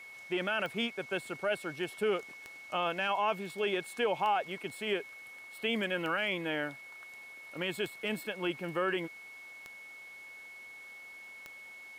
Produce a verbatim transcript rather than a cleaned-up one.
the amount of heat that this suppressor just took. Uh, now, obviously, it's still hot. You can see it steaming in the rain there. I mean, it's just instantly converting.